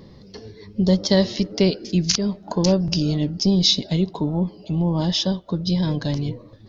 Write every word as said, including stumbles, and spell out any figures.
ndacyafite ibyo kubabwira byinshi ariko ubu ntimubasha kubyihanganira